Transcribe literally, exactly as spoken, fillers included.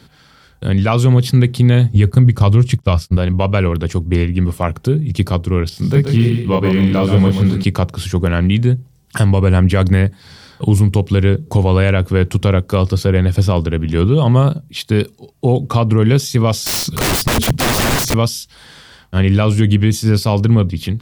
Yani Lazio maçındakine yakın bir kadro çıktı aslında. Hani Babel orada çok belirgin bir farktı iki kadro arasında ki Babel'in Lazio maçındaki katkısı çok önemliydi. Hem Babel hem Cagne uzun topları kovalayarak ve tutarak Galatasaray'a nefes aldırabiliyordu. Ama işte o kadroyla Sivas Sivas hani Lazio gibi size saldırmadığı için,